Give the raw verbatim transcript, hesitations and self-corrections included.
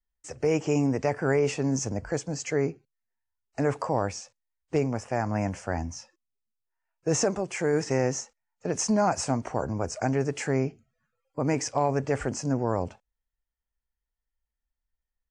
the baking, the decorations, and the Christmas tree, and of course, being with family and friends. The simple truth is that it's not so important what's under the tree. What makes all the difference in the world